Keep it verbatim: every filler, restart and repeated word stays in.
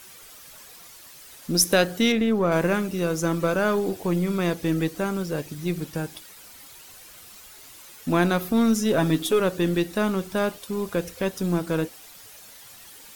Mstatili wa rangi ya zambarau uko nyuma ya pembe tano za kijivu tatu. Mwanafunzi amechora pembe tano tatu katikati mwa karatasi.